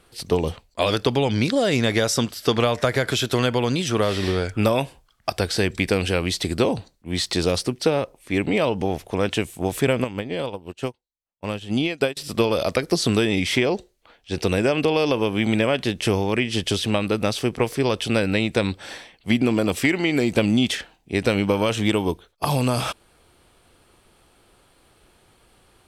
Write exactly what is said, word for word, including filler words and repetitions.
dole. Ale to bolo milé, inak ja som to bral tak, ako že to nebolo nič urážlivé. No, a tak sa jej pýtam, že a vy ste kto? Vy ste zástupca firmy, alebo v konače vo firmnom mene, alebo čo? Ona, že nie, dajte to dole. A takto som do nej išiel, že to nedám dole, lebo vy mi nemáte čo hovoriť, že čo si mám dať na svoj profil a čo ne, není tam vidno meno firmy, není tam nič. Je tam iba váš výrobok. A ona...